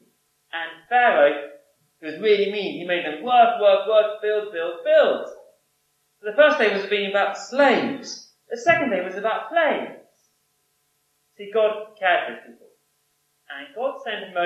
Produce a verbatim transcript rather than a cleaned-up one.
And Pharaoh, who was really mean, he made them work, work, work, build, build, build. So the first day was being about slaves. The second day was about plagues. See, God cared for his people. And God sent Moses